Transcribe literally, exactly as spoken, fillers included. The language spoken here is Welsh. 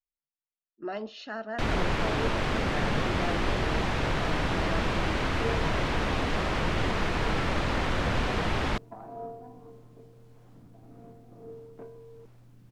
Mae'n siarad yn fwy cynnar